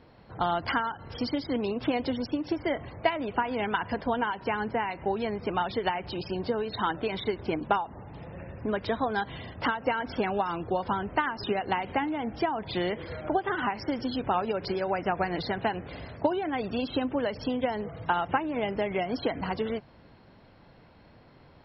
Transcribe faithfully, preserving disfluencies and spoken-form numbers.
呃，他其实是明天，就是星期四，代理发言人马克托纳将在国务院的简报室来举行最后一场电视简报。那么之后呢，他将前往国防大学来担任教职，不过他还是继续保有职业外交官的身份。国务院呢已经宣布了新任呃发言人的人选，他就是。